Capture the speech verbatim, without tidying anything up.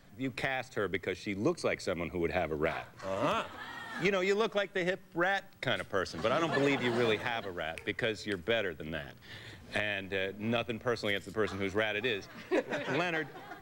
You cast her because she looks like someone who would have a rat. Uh-huh. You know, you look like the hip rat kind of person, but I don't believe you really have a rat because you're better than that. And uh, nothing personally against the person whose rat it is. Leonard,